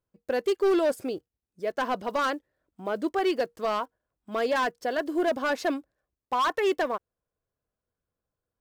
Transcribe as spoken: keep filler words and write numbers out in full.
प्रतिकूलोऽस्मि, यतः भवान् मदुपरि गत्वा मया चलदूरभाषं पातयितवान्।